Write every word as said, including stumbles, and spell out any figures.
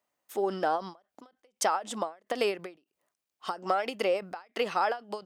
ಫೋನ್ನ ಮತ್ ಮತ್ತೆ ಚಾರ್ಜ್ ಮಾಡ್ತಲೇ ಇರಬೇಡಿ. ಹಾಗ್ ಮಾಡಿದ್ರೆ ಬ್ಯಾಟ್ರಿ ಹಾಳಾಗ್ಬೋದು.